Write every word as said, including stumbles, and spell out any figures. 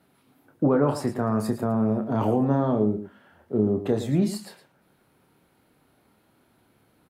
ou alors c'est un, c'est un, un romain euh, euh, casuiste,